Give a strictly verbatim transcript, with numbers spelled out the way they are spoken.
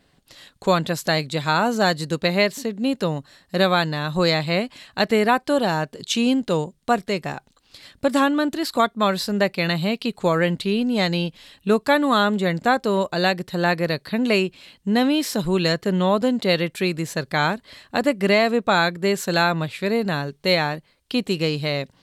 Qantas ਦਾ ਇੱਕ ਜਹਾਜ਼ ਅੱਜ ਦੁਪਹਿਰ ਸਿਡਨੀ ਤੋਂ ਰਵਾਨਾ ਹੋਇਆ ਹੈ ਅਤੇ ਰਾਤੋਂ ਰਾਤ ਚੀਨ ਤੋਂ ਪਰਤੇਗਾ। ਪ੍ਰਧਾਨ ਮੰਤਰੀ ਸਕਾਟ ਮੋਰਿਸਨ ਦਾ ਕਹਿਣਾ ਹੈ ਕਿ ਕੁਆਰੰਟੀਨ ਯਾਨੀ ਲੋਕਾਂ ਨੂੰ ਆਮ ਜਨਤਾ ਤੋਂ ਅਲੱਗ-ਥਲੱਗ ਰੱਖਣ ਲਈ ਨਵੀਂ ਸਹੂਲਤ ਨਾਰਦਰਨ ਟੈਰੀਟਰੀ ਦੀ ਸਰਕਾਰ ਅਤੇ ਗ੍ਰਹਿ ਵਿਭਾਗ ਦੇ ਸਲਾਹ ਮਸ਼ਵਰੇ ਨਾਲ ਤਿਆਰ ਕੀਤੀ ਗਈ ਹੈ।